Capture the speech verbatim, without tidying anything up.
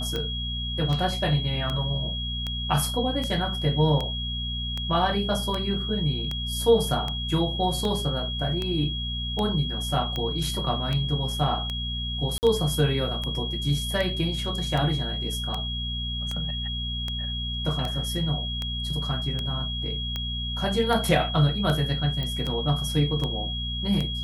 す。でも確かにね、あの、あそこまでじゃなくても、周りがそういうふうに操作、情報操作だったり、本人のさ、こう意思とかマインドをさ、こう操作するようなことって実際現象としてあるじゃないですか。そうね。だからさ、そういうのをちょっと感じるなって。感じるなって、あの、今全然感じないですけど、なんかそういうこともね、